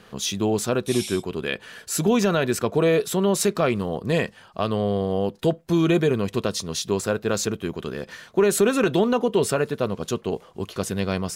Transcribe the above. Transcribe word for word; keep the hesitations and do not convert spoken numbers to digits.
指導されてるということですごいじゃないですか。これその世界のね、あのー、トップレベルの人たちの指導されてらっしゃるということで、これそれぞれどんなことをされてたのかちょっとお聞かせ願います